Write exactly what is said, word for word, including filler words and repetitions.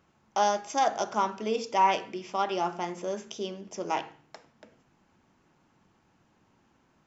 a third accomplice died before the offenders came to light